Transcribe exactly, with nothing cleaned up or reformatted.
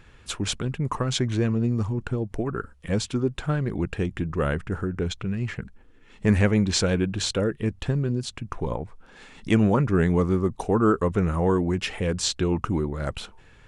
were spent in cross-examining the hotel porter as to the time it would take to drive to her destination, and having decided to start at ten minutes to twelve, in wondering whether the quarter of an hour which had still to elapse